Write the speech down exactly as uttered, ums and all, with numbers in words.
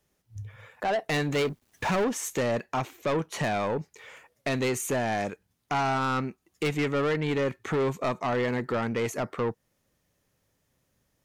Got it. And they posted a photo, and they said, um, if you've ever needed proof of Ariana Grande's appropriate